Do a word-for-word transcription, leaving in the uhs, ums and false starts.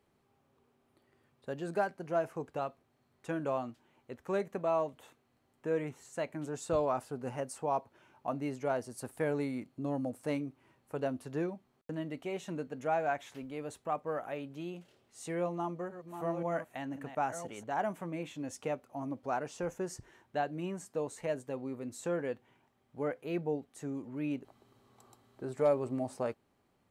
So I just got the drive hooked up, turned on. It clicked about thirty seconds or so after the head swap. On these drives, it's a fairly normal thing for them to do. An indication that the drive actually gave us proper I D, serial number, firmware, and the capacity. That information is kept on the platter surface. That means those heads that we've inserted were able to read. This drive was most likely